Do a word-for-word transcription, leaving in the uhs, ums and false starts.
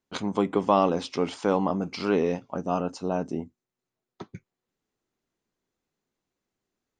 yn fwy gofalus drwy'r ffilm am y dre oedd ar y teledu.